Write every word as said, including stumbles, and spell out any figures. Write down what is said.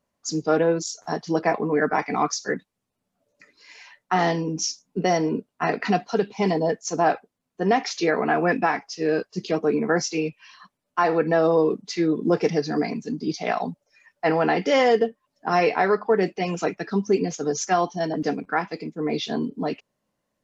some photos uh, to look at when we were back in Oxford. And then I kind of put a pin in it so that the next year when I went back to, to Kyoto University, I would know to look at his remains in detail. And when I did, I, I recorded things like the completeness of his skeleton and demographic information, like